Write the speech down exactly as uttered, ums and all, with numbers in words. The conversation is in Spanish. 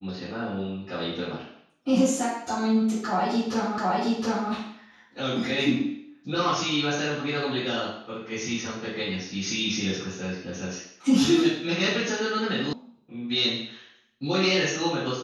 ¿cómo se llama? Un caballito de mar. Exactamente, caballito de mar. Ok. No, sí, va a estar un poquito complicado, porque sí, son pequeños y sí, sí les cuesta desplazarse. Sí, me, me quedé pensando en una medusa. Bien, muy bien, estuvo, me costó.